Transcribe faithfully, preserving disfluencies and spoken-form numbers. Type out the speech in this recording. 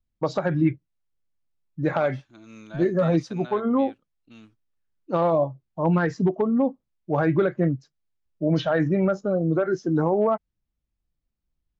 بصاحب ليه، دي حاجه. عشان دي عد يعني هيسيبوا سيناريو كله. كبير. مم. اه هم هيسيبوا كله وهيجوا لك انت، ومش عايزين مثلا المدرس اللي هو